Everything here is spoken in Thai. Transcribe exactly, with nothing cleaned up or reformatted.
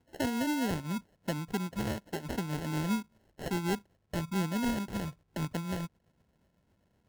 ทางนั้นหลังหันคุณค่าของสิ่งเหล่านั้นชีวิตอาจเหนื่อยนานๆค่ะเป็นปัญหา